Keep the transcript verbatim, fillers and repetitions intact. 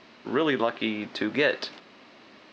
really lucky to get.